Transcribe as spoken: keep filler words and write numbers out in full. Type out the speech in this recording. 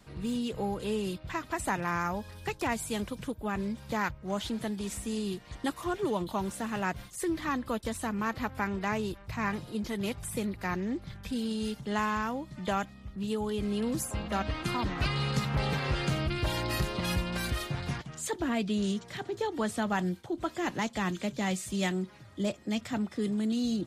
วี โอ เอ ภาคภาษาลาวกระจายเสียงทุกๆวันจากวอชิงตันดีซีนครหลวงของสหรัฐซึ่งท่านก็จะสามารถรับฟังได้ทางอินเทอร์เน็ตเช่นกันที่ ลาว ดอท วี โอ เอ นิวส์ ดอท คอม สบายดีข้าพเจ้าบัวสวรรค์ผู้ประกาศรายการกระจายเสียงและในค่ำคืนมื้อนี้